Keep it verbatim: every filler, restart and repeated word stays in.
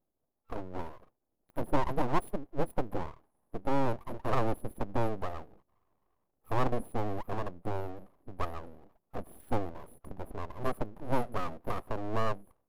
And so again, what's the, what's the goal? The goal, I always is to build value. I want to be seen, I want to build value. I've seen this to this level. And that's a great value. Plus, I love